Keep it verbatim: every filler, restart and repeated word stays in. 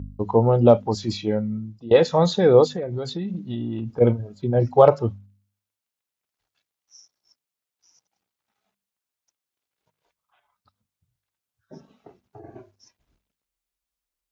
Quedó como en la posición diez, once, doce, algo así, y terminó al final cuarto.